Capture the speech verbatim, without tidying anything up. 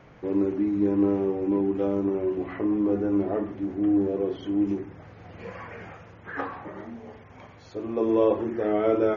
ونبينا ومولانا محمدا عبده ورسوله صلى الله تعالى